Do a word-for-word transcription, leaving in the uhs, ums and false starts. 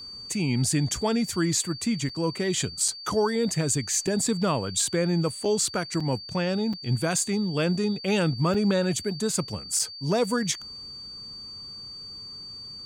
Teams in twenty-three strategic locations. Corient has extensive knowledge spanning the full spectrum of planning, investing, lending, and money management disciplines. Leverage